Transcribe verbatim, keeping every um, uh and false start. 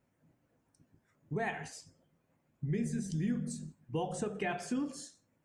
Where's Missus Luke's box of capsules?